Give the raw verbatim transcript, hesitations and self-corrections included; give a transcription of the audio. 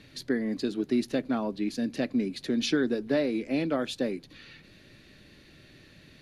experiences with these technologies and techniques to ensure that they and our state